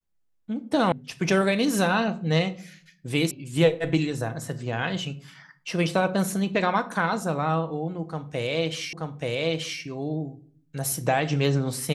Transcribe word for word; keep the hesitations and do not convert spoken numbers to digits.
Então, tipo, de organizar, né? Ver, se viabilizar essa viagem. Tipo, a gente tava pensando em pegar uma casa lá, ou no Campeche, Campeche, ou na cidade mesmo, no